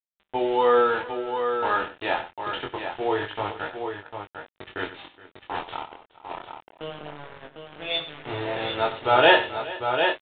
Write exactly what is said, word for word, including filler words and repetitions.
four, four, or, yeah, or, strip of yeah, four, you're going for four, you're going for make sure it's on top, on top, on top. And that's about it, that's about it.